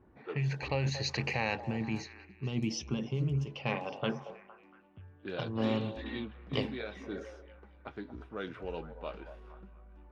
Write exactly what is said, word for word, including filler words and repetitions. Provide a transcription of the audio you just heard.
Who's the closest to Cad? Maybe maybe split him into Cad. Hope. Yeah, and then U B S yeah. is, I think, it's range one on both.